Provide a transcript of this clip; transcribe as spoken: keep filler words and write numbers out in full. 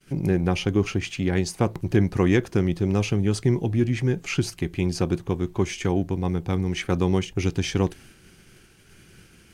naszego chrześcijaństwa. Tym projektem i tym naszym wnioskiem objęliśmy wszystkie pięć zabytkowych kościołów, bo mamy pełną świadomość, że te środki